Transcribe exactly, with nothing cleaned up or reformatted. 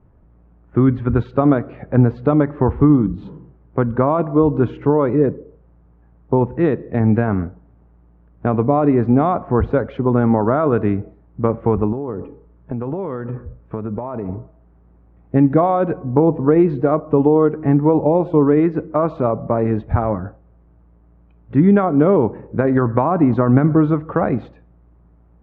Food's for the stomach, and the stomach for foods, but God will destroy it, both it and them. Now the body is not for sexual immorality, but for the Lord, and the Lord for the body. And God both raised up the Lord and will also raise us up by His power. Do you not know that your bodies are members of Christ?